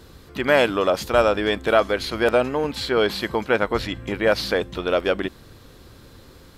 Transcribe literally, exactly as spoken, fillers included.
Timello la strada diventerà verso via D'Annunzio e si completa così il riassetto della viabilità.